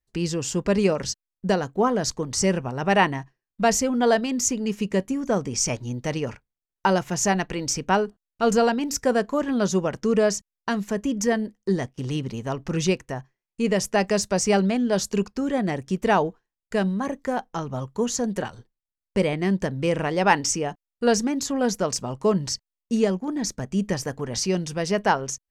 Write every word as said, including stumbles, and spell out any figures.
pisos superiors, de la qual es conserva la barana, va ser un element significatiu del disseny interior. A la façana principal, els elements que decoren les obertures emfatitzen l'equilibri del projecte i destaca especialment l'estructura en arquitrau que emmarca el balcó central. Prenen també rellevància les mènsules dels balcons i algunes petites decoracions vegetals